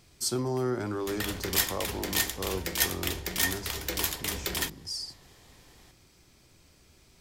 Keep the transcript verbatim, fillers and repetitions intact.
Similar and related to the problem of the domestications.